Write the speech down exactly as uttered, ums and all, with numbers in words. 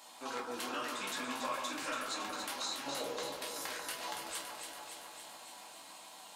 ninety-two by two thousand, small.